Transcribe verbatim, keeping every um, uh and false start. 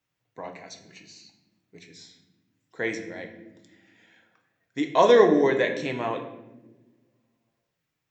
broadcasting, which is which is crazy, right? The other award that came out